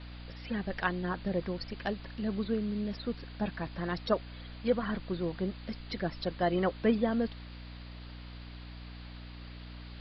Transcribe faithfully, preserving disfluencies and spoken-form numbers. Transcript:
ሲያበቃና በረዶ ሲቀልጥ ለጉዞ የሚነሱት በርካታ ናቸው። የባህር ጉዞ ግን እጅግ አስቸጋሪ ነው። በየዓመቱ